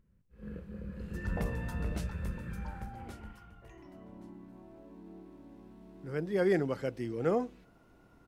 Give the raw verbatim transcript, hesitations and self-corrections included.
Nos vendría bien un bajativo, ¿no?